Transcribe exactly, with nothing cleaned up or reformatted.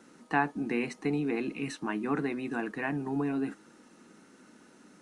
La dificultad de este nivel es mayor debido al gran número de